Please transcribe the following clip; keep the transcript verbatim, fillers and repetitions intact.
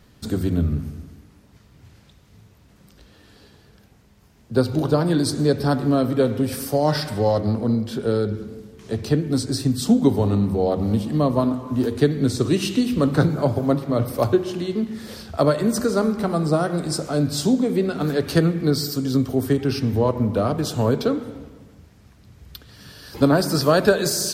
gewinnen. Das Buch Daniel ist in der Tat immer wieder durchforscht worden und äh, Erkenntnis ist hinzugewonnen worden. Nicht immer waren die Erkenntnisse richtig, man kann auch manchmal falsch liegen, aber insgesamt kann man sagen, ist ein Zugewinn an Erkenntnis zu diesen prophetischen Worten da bis heute. Dann heißt es weiter, es